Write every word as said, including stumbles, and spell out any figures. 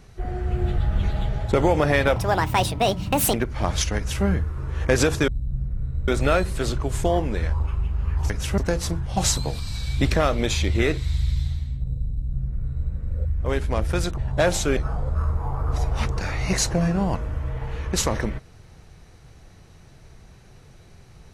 So I brought my hand up to where my face should be and seemed to pass straight through, as if there was no physical form there. That's impossible. You can't miss your head. I went for my physical, absolutely. What the heck's going on? It's like a